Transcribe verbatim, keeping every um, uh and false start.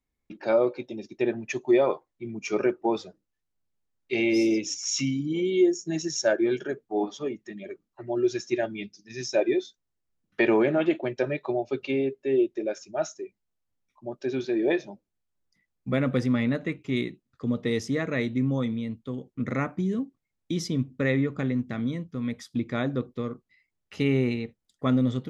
que tienes que tener mucho cuidado y mucho reposo. Eh, sí es necesario el reposo y tener como los estiramientos necesarios, pero bueno, oye, cuéntame cómo fue que te, te lastimaste, cómo te sucedió eso. Bueno, pues imagínate que, como te decía, a raíz de un movimiento rápido y sin previo calentamiento, me explicaba el doctor que cuando nosotros